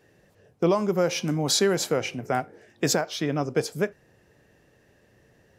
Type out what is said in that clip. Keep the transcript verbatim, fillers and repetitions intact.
The longer version, a more serious version of that, is actually another bit of it.